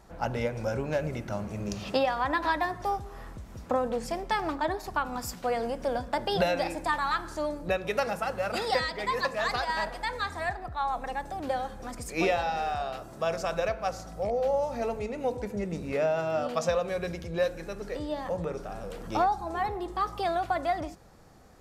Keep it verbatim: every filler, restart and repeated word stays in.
ada yang baru nggak nih di tahun ini? Iya, karena kadang tuh produsen tuh emang kadang suka nge-spoil gitu loh, tapi nggak secara langsung. Dan kita nggak sadar. Iya, kita nggak sadar. sadar. Kita nggak sadar kalau mereka tuh udah masih spoil. Iya, gitu. Baru sadarnya pas, oh helm ini motifnya dia. Iya. Pas helmnya udah dilihat kita tuh kayak, iya. oh baru tahu. Gitu. Oh kemarin dipakai loh, padahal di